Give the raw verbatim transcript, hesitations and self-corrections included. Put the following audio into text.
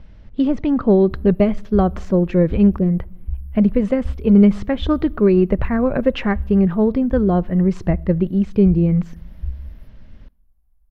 He has been called the best-loved soldier of England, and he possessed in an especial degree the power of attracting and holding the love and respect of the East Indians.